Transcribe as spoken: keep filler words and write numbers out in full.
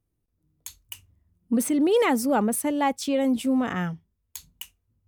Musulmi na zuwa masallaci ran Juma'a.